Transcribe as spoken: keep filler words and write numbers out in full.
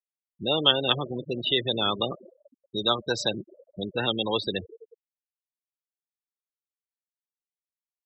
ما معنى حكم تنشيف الأعضاء إذا اغتسل وانتهى من غسله؟